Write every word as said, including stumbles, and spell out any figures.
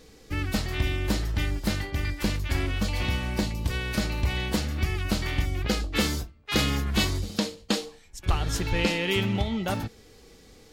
Sparsi per il mondo